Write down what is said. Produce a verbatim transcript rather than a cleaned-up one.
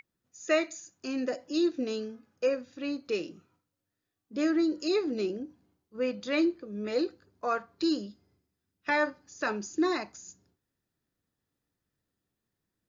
sets in the evening every day. During evening, we drink milk or tea, have some snacks,